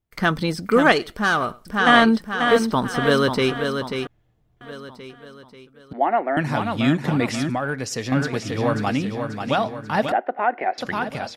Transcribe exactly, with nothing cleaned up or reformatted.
companies great power, power and power, responsibility. responsibility. Want to learn how you can make smarter decisions with your money? Well, I've got the podcast for you.